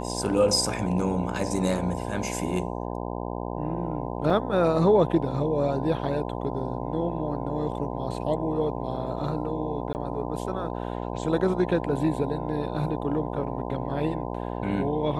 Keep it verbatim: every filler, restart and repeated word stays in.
بس اللي هو لسه صاحي من النوم عايز ينام، ما تفهمش في ايه. مم. يا عم هو كده، هو دي حياته كده، النوم وان هو يخرج مع اصحابه ويقعد مع اهله والجامعة دول. بس انا عشان الاجازة دي كانت لذيذة لان اهلي كلهم كانوا متجمعين، امم.